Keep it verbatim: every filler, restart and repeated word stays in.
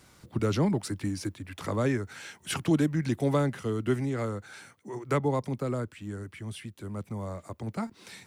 beaucoup d'agents, donc c'était, c'était du travail, euh, surtout au début de les convaincre euh, de venir euh, d'abord à Pontala, puis, euh, puis ensuite euh, maintenant à, à Panta.